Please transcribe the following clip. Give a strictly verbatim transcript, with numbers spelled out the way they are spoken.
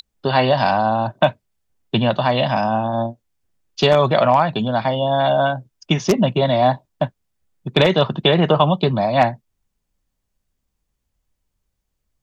tôi hay á hả kiểu như là tôi hay á hả treo kẹo nó ấy, kiểu như là hay uh, skin ship này kia nè. Cái đấy tôi cái đấy thì tôi không có kiêng nể nha.